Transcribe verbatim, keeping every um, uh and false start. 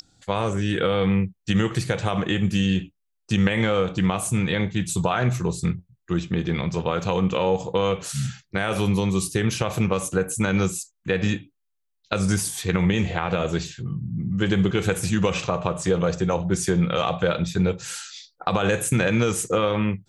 quasi ähm, die Möglichkeit haben, eben die, die Menge, die Massen irgendwie zu beeinflussen durch Medien und so weiter. Und auch, äh, naja, so, so ein System schaffen, was letzten Endes, ja, die, also dieses Phänomen Herde, also ich will den Begriff jetzt nicht überstrapazieren, weil ich den auch ein bisschen äh, abwertend finde. Aber letzten Endes, ähm,